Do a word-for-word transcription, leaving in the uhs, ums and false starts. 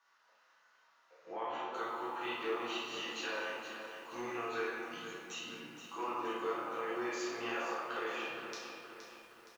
wavuga ko kwiga ushyigikiye kaminuza itigonderwa buri wese ntiyaba akabije